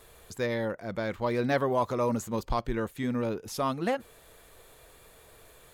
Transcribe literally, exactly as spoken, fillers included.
there about Why You'll Never Walk Alone is the most popular funeral song. Let